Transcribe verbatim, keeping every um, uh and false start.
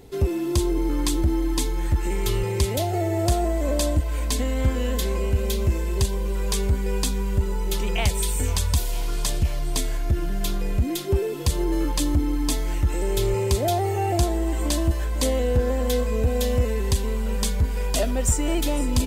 Sigan